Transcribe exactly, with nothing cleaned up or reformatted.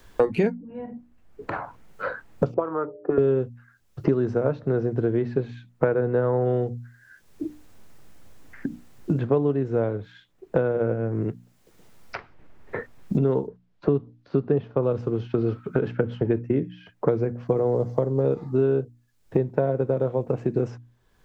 O quê? A forma que utilizaste nas entrevistas para não desvalorizares. Uh, no, tu, tu tens de falar sobre os teus aspectos negativos. Quais é que foram a forma de tentar dar a volta à situação?